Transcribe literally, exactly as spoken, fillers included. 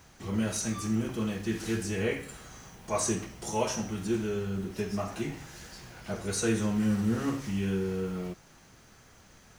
Les premières cinq dix minutes, on a été très directs, pas assez proches, on peut dire, de, de peut-être marquer. Après ça, ils ont mis un mur, puis euh,